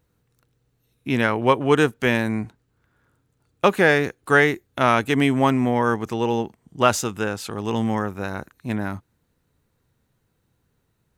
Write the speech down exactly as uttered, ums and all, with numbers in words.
you know, what would have been, okay, great, uh, give me one more with a little less of this or a little more of that, you know.